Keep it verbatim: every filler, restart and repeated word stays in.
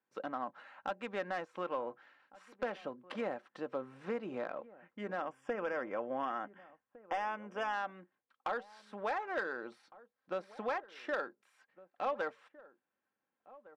and I'll I'll give you a nice little special gift of a video. You know, say whatever you want. And um, our sweaters, the sweatshirts. Oh, they're.